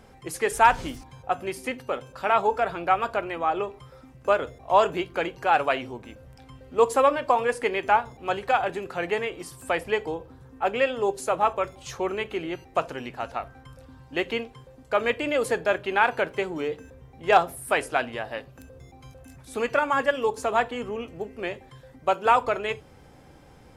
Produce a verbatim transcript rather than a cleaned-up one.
इसके साथ ही अपनी सीट पर खड़ा होकर हंगामा करने वालों पर और भी कड़ी कार्रवाई होगी। लोकसभा में कांग्रेस के नेता मल्लिकार्जुन खड़गे ने इस फैसले को अगले लोकसभा पर छोड़ने के लिए पत्र लिखा था, लेकिन कमेटी ने उसे दरकिनार करते हुए यह फैसला लिया है। सुमित्रा महाजन लोकसभा की रूल बुक में बदलाव करने